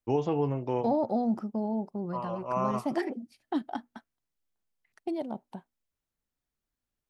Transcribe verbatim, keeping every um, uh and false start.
누워서 보는 어, 거, 어, 그거, 그거 아, 왜 나 왜 그 말이 아, 생각이 큰일 났다.